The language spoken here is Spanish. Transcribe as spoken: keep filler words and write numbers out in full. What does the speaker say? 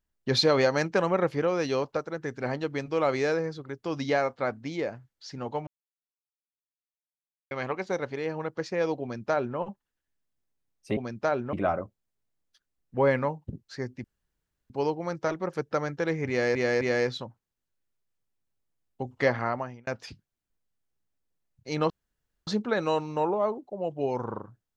Yo sé, obviamente no me refiero de yo estar treinta y tres años viendo la vida de Jesucristo día tras día, sino como, me imagino que se refiere a una especie de documental, ¿no? Sí, Documental, ¿no? claro. Bueno, si es tipo documental, perfectamente elegiría, elegiría eso. Porque, ajá, imagínate. Y no simple, no, no lo hago como por